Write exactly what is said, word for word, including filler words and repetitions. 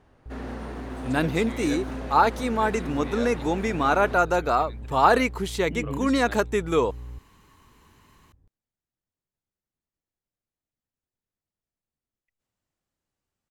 ನನ್ ಹೆಂಡ್ತಿ ಆಕಿ ಮಾಡಿದ್ ಮೊದಲ್ನೇ ಗೊಂಬಿ ಮಾರಾಟ ಆದಾಗ ಭಾರಿ ಖುಷಿಯಾಗಿ ಕುಣಿಯಕ್ ಹತ್ತಿದ್ಲು.